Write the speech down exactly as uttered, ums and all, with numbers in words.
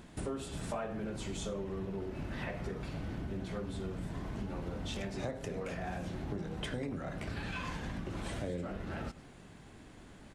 First five minutes or so were a little hectic in terms of, you know, the chances hectic. Florida had. With a train wreck. I,